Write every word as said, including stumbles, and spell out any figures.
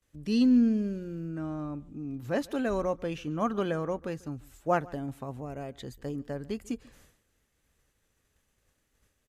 din vestul Europei și nordul Europei sunt foarte în favoarea acestei interdicții.